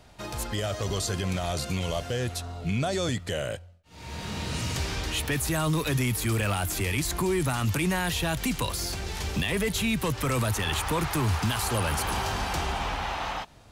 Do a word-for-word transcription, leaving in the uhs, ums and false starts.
V piatok o sedemnásť nula päť na Jojke. Špeciálnu edíciu relácie Riskuj vám prináša Typos, najväčší podporovateľ športu na Slovensku.